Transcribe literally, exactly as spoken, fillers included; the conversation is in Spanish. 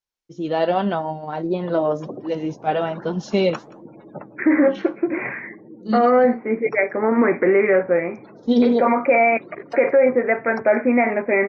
suicidaron o alguien los les disparó, entonces, Oh, mm, sí, sería como muy peligroso, ¿eh? Y sí, como que, que tú dices, de pronto al final no se ven